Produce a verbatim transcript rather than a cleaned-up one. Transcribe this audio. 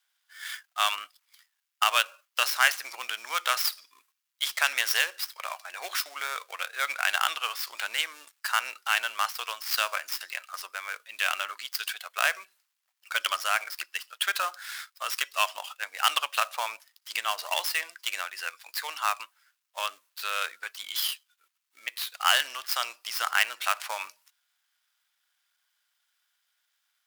Ähm, aber das heißt im Grunde nur, dass ich kann mir selbst oder auch meine Hochschule oder irgendein anderes Unternehmen kann einen Mastodon-Server installieren. Also wenn wir in der Analogie zu Twitter bleiben, könnte man sagen, es gibt nicht nur Twitter, sondern es gibt auch noch irgendwie andere Plattformen, die genauso aussehen, die genau dieselben Funktionen haben und äh, über die ich mit allen Nutzern dieser einen Plattform